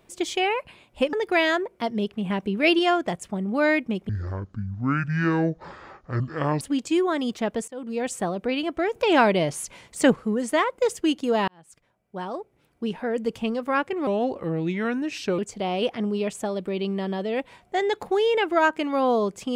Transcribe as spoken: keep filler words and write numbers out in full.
to share, hit me on the gram at Make Me Happy Radio. That's one word, Make Me Happy Radio. And as we do on each episode, we are celebrating a birthday artist. So who is that this week, you ask? Well, we heard the king of rock and roll earlier in the show today, and we are celebrating none other than the queen of rock and roll, Tina